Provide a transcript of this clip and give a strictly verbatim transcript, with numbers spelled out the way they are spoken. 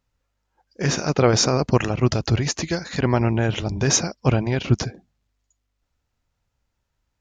Es atravesada por la ruta turística germano-neerlandesa Oranier-Route.